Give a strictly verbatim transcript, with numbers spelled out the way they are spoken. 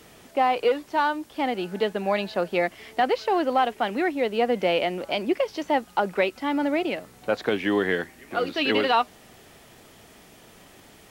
This guy is Tom Kennedy, who does the morning show here. Now, this show is a lot of fun. We were here the other day, and, and you guys just have a great time on the radio. That's because you were here. It oh, was, so you it did was, it all?